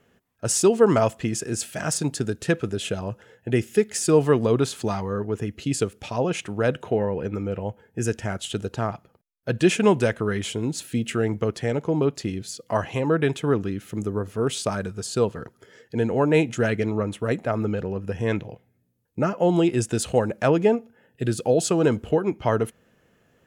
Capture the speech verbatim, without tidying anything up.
A silver mouthpiece is fastened to the tip of the shell, and a thick silver lotus flower with a piece of polished red coral in the middle is attached to the top. Additional decorations featuring botanical motifs are hammered into relief from the reverse side of the silver, and an ornate dragon runs right down the middle of the handle. Not only is this horn elegant, it is also an important part of